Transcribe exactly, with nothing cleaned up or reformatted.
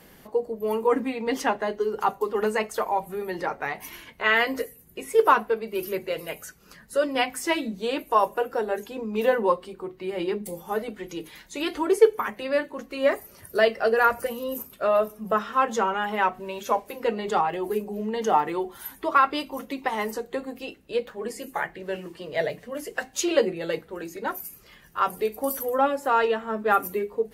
आपको coupon code भी मिल जाता है, तो आपको थोड़ा सा एक्स्ट्रा ऑफ भी मिल जाता है। एंड इसी बात पे भी देख लेते हैं नेक्स्ट। सो नेक्स्ट है ये पर्पल कलर की मिरर वर्क की कुर्ती है, ये बहुत ही प्रिटी। सो so, ये थोड़ी सी पार्टी वेयर कुर्ती है। लाइक like, अगर आप कहीं आ, बाहर जाना है, आपने शॉपिंग करने जा रहे हो, कहीं घूमने जा रहे हो, तो आप ये कुर्ती पहन सकते हो, क्योंकि ये थोड़ी सी पार्टी वेयर लुकिंग है, लाइक like, थोड़ी सी अच्छी लग रही है, लाइक like, थोड़ी सी ना, आप देखो थोड़ा सा यहाँ पे आप देखो